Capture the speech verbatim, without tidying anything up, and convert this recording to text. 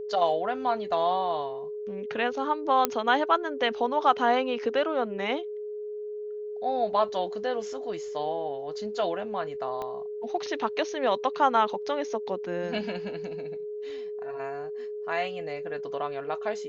진짜 오랜만이다. 음, 그래서 한번 전화해봤는데 번호가 다행히 그대로였네. 어, 맞아. 그대로 쓰고 있어. 진짜 오랜만이다. 혹시 바뀌었으면 어떡하나 걱정했었거든. 아, 다행이네. 그래도 너랑 연락할 수